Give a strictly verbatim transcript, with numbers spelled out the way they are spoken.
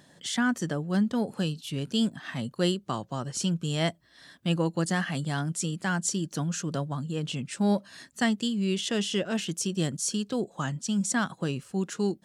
沙子的温度会决定海龟宝宝的性别。美国国家海洋及大气总署的网页指出，在低于摄氏 二十七点七 度环境下会孵出